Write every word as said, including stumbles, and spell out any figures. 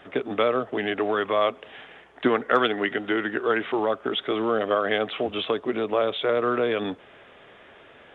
getting better. We need to worry about doing everything we can do to get ready for Rutgers because we're going to have our hands full just like we did last Saturday. And